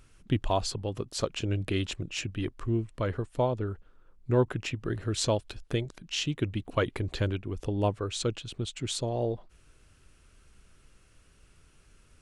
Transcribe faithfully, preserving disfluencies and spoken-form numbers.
be possible that such an engagement should be approved by her father, nor could she bring herself to think that she could be quite contented with a lover such as Mister Saul.